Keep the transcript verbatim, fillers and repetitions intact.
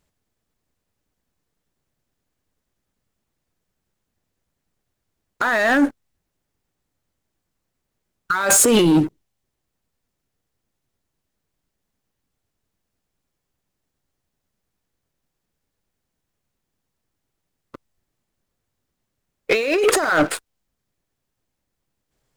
Ah, é? Ah, sim. Eita!